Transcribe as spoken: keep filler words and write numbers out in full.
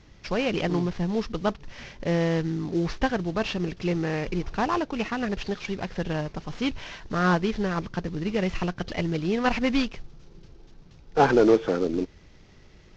شويه لانه ما فهموش بالضبط واستغربوا برشا من الكلام اللي تقال. على كل حال نحن باش نناقشوا فيه باكثر تفاصيل مع ضيفنا عبد القادر بودريقه رئيس حلقه الالماليين. مرحبا بك. اهلا وسهلا.